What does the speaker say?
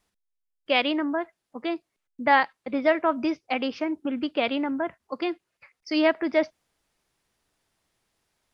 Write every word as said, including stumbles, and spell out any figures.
carry number. Okay, the result of this addition will be carry number. Okay, so you have to just